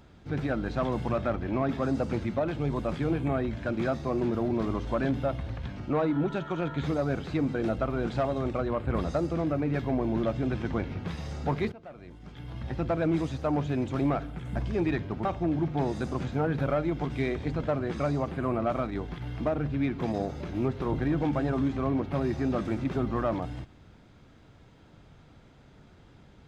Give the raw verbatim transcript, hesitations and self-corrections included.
Especial de sábado por la tarde. No hay cuarenta principales, no hay votaciones, no hay candidato al número uno de los cuarenta. No hay muchas cosas que suele haber siempre en la tarde del sábado en Radio Barcelona, tanto en onda media como en modulación de frecuencia. Porque esta tarde, esta tarde amigos, estamos en Solimar, aquí en directo, bajo un grupo de profesionales de radio, porque esta tarde Radio Barcelona, la radio, va a recibir, como nuestro querido compañero Luis del Olmo estaba diciendo al principio del programa,